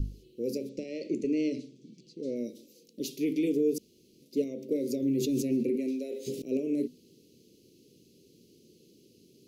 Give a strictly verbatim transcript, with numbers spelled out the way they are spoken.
हो सकता है इतने स्ट्रिक्टली रूल्स कि आपको एग्जामिनेशन सेंटर के अंदर अलाउ न